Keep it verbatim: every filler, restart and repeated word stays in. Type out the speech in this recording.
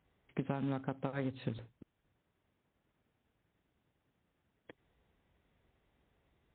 Güzel mülakatlar geçirdim.